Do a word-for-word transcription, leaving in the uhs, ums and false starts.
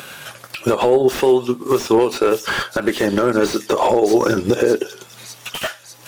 The hole filled with water and became known as the hole in the head.